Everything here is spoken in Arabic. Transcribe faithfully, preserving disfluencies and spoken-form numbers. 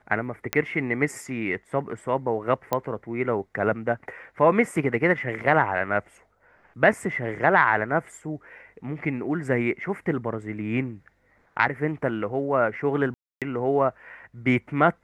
انا ما افتكرش ان ميسي اتصاب اصابه وغاب فتره طويله والكلام ده. فهو ميسي كده كده شغال على نفسه، بس شغال على نفسه. ممكن نقول زي شفت البرازيليين، عارف انت اللي هو شغل البرازيل اللي هو بيتمتع